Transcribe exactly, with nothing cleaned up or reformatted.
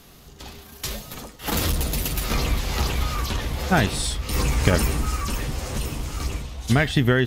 Nice. Okay. I'm actually very